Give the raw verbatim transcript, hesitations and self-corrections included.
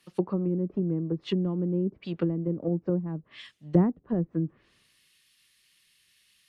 for community members to nominate people and then also have that person